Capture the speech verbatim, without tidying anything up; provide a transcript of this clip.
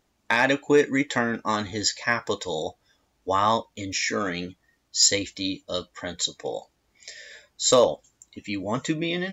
adequate return on his capital while ensuring safety of principal. So if you want to be an